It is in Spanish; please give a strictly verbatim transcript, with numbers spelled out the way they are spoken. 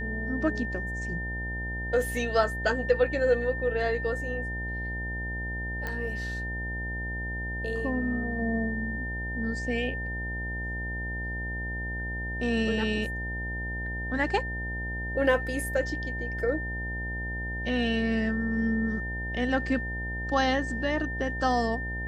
Un poquito, sí. Sí, bastante, porque no se me ocurre algo así. A ver. Eh, Como, no sé. Una Eh, pista. ¿Una qué? Una pista chiquitico. Em, en lo que puedes ver de todo.